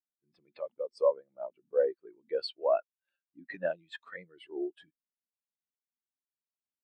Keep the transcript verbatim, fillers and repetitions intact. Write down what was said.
And then we talked about solving them algebraically. Well, guess what? You can now use Cramer's rule to